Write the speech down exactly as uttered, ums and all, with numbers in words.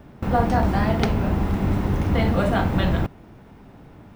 เราจับได้ในแบบในโทรศัพท์มันอะ